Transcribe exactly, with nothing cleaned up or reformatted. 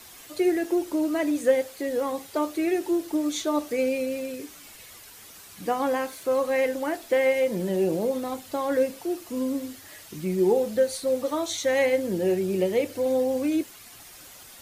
Entends-tu le coucou, ma Lisette, entends-tu le coucou chanter? Dans la forêt lointaine, on entend le coucou. Du haut de son grand chêne, il répond oui.